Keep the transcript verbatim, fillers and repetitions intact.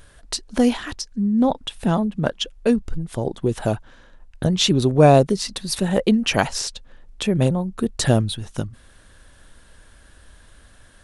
They had not found much open fault with her, and she was aware that it was for her interest to remain on good terms with them.